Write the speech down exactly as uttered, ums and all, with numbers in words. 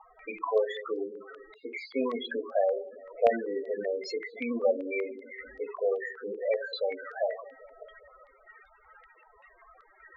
equals to sixteen to five, and then sixteen value equals to x on five.